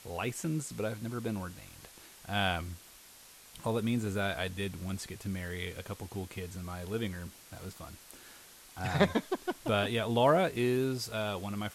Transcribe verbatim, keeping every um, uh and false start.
licensed, but I've never been ordained. Um, all that means is that I did once get to marry a couple cool kids in my living room. That was fun. Um, but yeah, Laura is uh, one of my